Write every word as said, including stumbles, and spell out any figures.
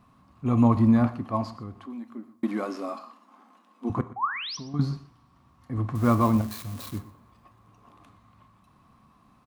L'homme ordinaire qui pense que tout n'est que le fruit du hasard. Vous connaissez une chose et vous pouvez avoir une action dessus.